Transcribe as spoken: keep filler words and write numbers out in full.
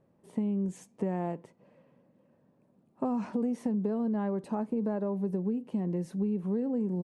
things that oh, Lisa and Bill and I were talking about over the weekend is we've really